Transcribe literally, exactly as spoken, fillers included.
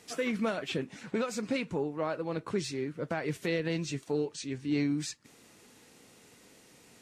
Steve Merchant. We've got some people, right, that want to quiz you about your feelings, your thoughts, your views.